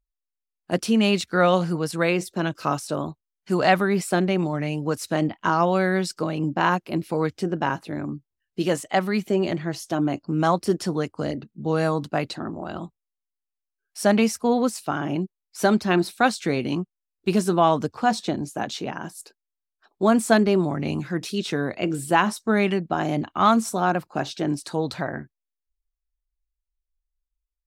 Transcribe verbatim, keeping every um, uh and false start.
A teenage girl who was raised Pentecostal, who every Sunday morning would spend hours going back and forth to the bathroom because everything in her stomach melted to liquid, boiled by turmoil. Sunday school was fine, sometimes frustrating because of all the questions that she asked. One Sunday morning, her teacher, exasperated by an onslaught of questions, told her,